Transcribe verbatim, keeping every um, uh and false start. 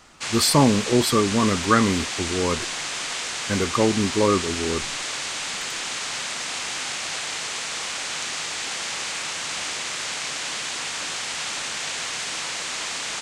The song also won a Grammy Award and a Golden Globe Award.